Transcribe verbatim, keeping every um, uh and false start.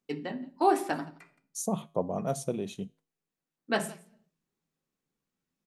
جدا هو السمك. صح طبعا، أسهل إشي. بس